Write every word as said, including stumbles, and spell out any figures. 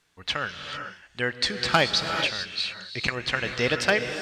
return. There are two types of returns. It can return a data type